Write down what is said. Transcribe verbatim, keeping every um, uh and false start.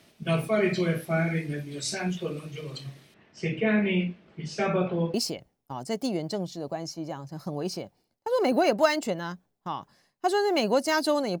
dal fare i tuoi affari nel mio santo giorno. Se chiami il sabato 危险啊，在地缘政治的关系这样很危险。他说美国也不安全啊，好，他说在美国加州呢也不